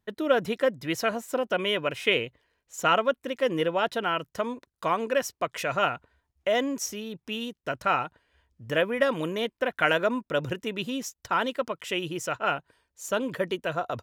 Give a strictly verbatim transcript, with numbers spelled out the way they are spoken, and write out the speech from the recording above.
चतुरधिकद्विसहस्रतमे वर्षे सार्वत्रिकनिर्वाचनार्थं काङ्ग्रेस् पक्षः एन् C P तथा द्रविडमुन्नेत्रकळगम् प्रभृतिभिः स्थानिकपक्षैः सह सङ्घटितः अभवत्।